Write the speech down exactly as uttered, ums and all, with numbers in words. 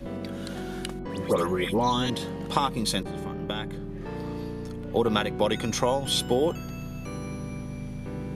Got a rear blind, parking sensors front and back, automatic body control, sport,